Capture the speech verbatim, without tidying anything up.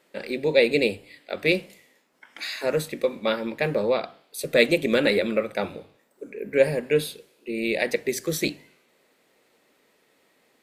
Nah, ibu kayak gini, tapi harus dipahamkan bahwa sebaiknya gimana ya menurut kamu. Udah harus diajak diskusi.